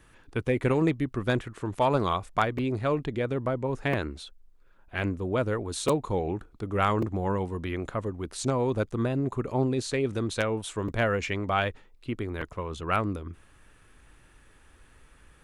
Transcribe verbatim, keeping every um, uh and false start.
that they could only be prevented from falling off by being held together by both hands. And the weather was so cold, the ground moreover being covered with snow, that the men could only save themselves from perishing by keeping their clothes around them.